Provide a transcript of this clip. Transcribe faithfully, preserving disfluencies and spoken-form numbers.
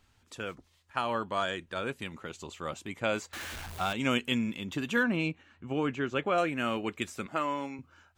to power by dilithium crystals for us because, uh, you know, in Into the Journey, Voyager's like, well, you know, what gets them home